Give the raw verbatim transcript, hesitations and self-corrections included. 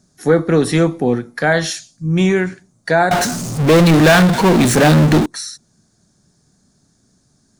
Fue producido por Cashmere Cat, Benny Blanco y Frank Dux.